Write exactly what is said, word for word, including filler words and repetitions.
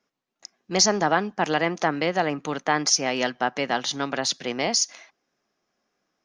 Més endavant parlarem també de la importància i el paper dels nombres primers